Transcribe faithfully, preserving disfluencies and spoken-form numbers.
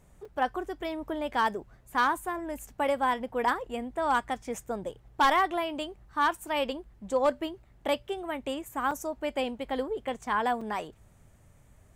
ప్రకృతి ప్రేమికులనే కాదు సాహసాలను ఇష్టపడే వారిని కూడా ఎంతో ఆకర్షిస్తుంది. Paragliding, horse riding, zorbing, trekking వంటి సాహసోపేత ఎంపికలు ఇక్కడ చాలా ఉన్నాయి.